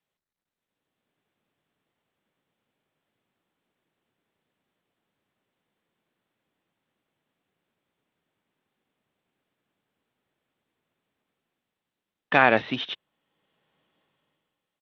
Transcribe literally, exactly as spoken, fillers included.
Cara, assisti.